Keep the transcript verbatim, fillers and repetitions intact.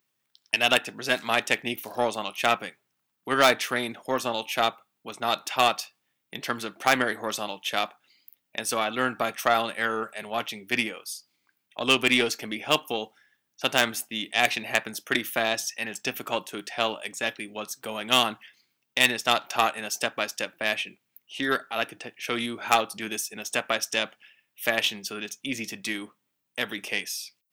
and I'd like to present my technique for horizontal chopping. Where I trained, horizontal chop was not taught in terms of primary horizontal chop, and so I learned by trial and error and watching videos. Although videos can be helpful, sometimes the action happens pretty fast and it's difficult to tell exactly what's going on, and it's not taught in a step-by-step fashion. Here, I'd like to t show you how to do this in a step-by-step fashion so that it's easy to do every case.